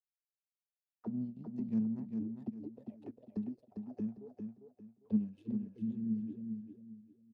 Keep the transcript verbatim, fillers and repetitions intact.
également également de la